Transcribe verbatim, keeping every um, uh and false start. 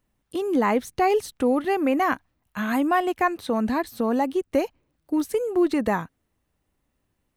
ᱤᱧ lifestyle store ᱨᱮ ᱢᱮᱱᱟᱜ ᱟᱭᱢᱟ ᱞᱮᱠᱟᱱ ᱥᱚᱸᱫᱷᱟᱲ ᱥᱚ ᱞᱟᱹᱜᱤᱫ ᱛᱮ ᱠᱩᱥᱤᱧ ᱵᱩᱡᱷ ᱮᱫᱟ ᱾